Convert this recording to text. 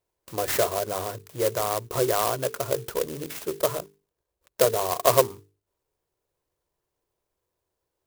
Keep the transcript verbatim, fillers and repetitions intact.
मशानात् यदा भयानकः ध्वनिः श्रुतः तदा अहम्